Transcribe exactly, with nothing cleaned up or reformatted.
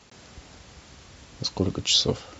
сколько часов